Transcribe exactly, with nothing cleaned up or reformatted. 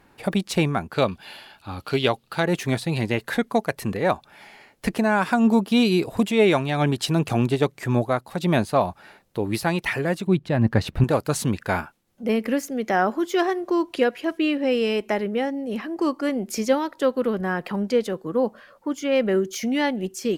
협의체인 만큼 그 역할의 중요성이 굉장히 클 것 같은데요. 특히나 한국이 호주에 영향을 미치는 경제적 규모가 커지면서 또 위상이 달라지고 있지 않을까 싶은데 어떻습니까? 네, 그렇습니다. 호주 한국기업협의회에 따르면 이 한국은 지정학적으로나 경제적으로 호주에 매우 중요한 위치에